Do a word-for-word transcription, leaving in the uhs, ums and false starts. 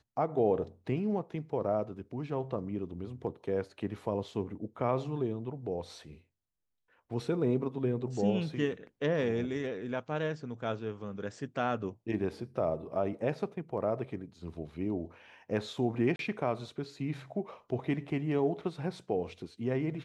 Agora, tem uma temporada depois de Altamira, do mesmo podcast, que ele fala sobre o caso Leandro Bossi. Você lembra do Leandro Sim, Bossi? que é, ele, ele aparece no caso Evandro, é citado. Ele é citado. Aí, essa temporada que ele desenvolveu é sobre este caso específico, porque ele queria outras respostas. E aí ele